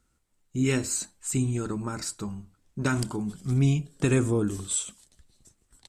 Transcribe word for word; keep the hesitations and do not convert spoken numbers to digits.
Jes, sinjoro Marston, dankon, mi tre volus.